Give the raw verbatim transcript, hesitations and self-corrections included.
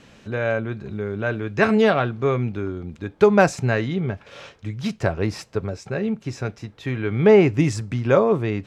La le le là, le dernier album de de Thomas Naïm, du guitariste Thomas Naïm, qui s'intitule May This Be Love, et